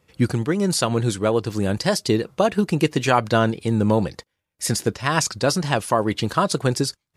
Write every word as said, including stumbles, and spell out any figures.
You can bring in someone who's relatively untested, but who can get the job done in the moment. Since the task doesn't have far-reaching consequences,